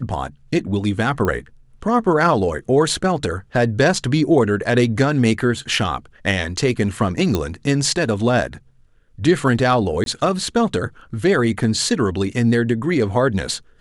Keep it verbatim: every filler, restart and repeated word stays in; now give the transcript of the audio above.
pot, it will evaporate. Proper alloy or spelter had best be ordered at a gunmaker's shop and taken from England instead of lead. Different alloys of spelter vary considerably in their degree of hardness,